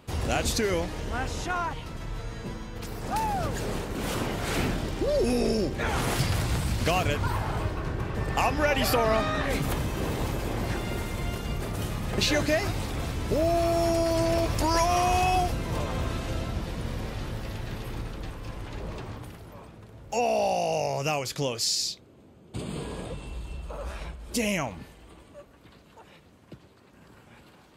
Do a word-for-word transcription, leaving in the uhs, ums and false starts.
That's two. Last shot. Ooh. Got it. I'm ready, Sora. Is she okay? Oh, bro. Oh, that was close. Damn.